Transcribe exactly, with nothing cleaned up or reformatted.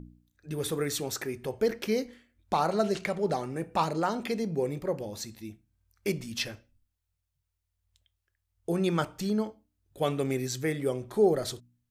di questo brevissimo scritto, perché parla del Capodanno e parla anche dei buoni propositi. E dice: ogni mattino, quando mi risveglio ancora sotto